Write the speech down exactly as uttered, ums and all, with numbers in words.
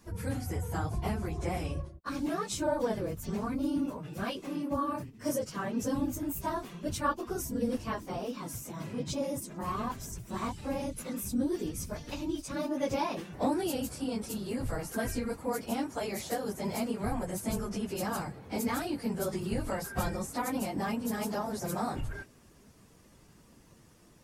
It proves itself every day. I'm not sure whether it's morning or night where you are, because of time zones and stuff, but Tropical Smoothie Cafe has sandwiches, wraps, flatbreads, and smoothies for any time of the day. Only A T and T U-verse lets you record and play your shows in any room with a single D V R. And now you can build a U-verse bundle starting at ninety-nine dollars a month.